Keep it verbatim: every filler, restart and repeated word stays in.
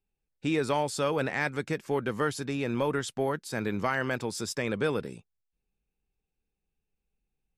He is also an advocate for diversity in motorsports and environmental sustainability.